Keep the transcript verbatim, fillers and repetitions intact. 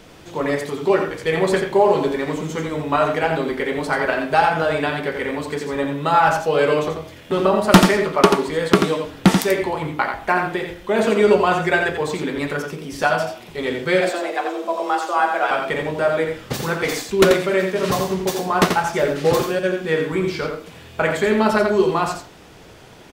con estos golpes. Tenemos el coro, donde tenemos un sonido más grande, donde queremos agrandar la dinámica, queremos que suene más poderoso. Nos vamos al centro para producir el sonido seco, impactante, con el sonido lo más grande posible, mientras que quizás en el verso necesitamos un poco más suave, pero queremos darle una textura diferente. Nos vamos un poco más hacia el borde del, del rim shot para que suene más agudo, más